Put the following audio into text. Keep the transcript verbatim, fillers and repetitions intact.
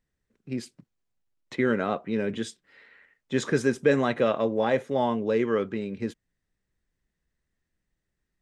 he's tearing up, you know, just just because it's been like a, a lifelong labor of being his